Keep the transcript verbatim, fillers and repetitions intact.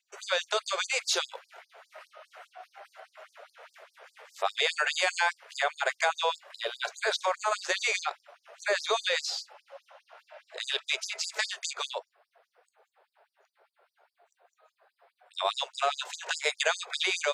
del Toto Berizzo. Fabián Orellana, que ha marcado en las tres jornadas de liga tres goles. El Pichichi Céltico. La balón para la Celta que graba peligro.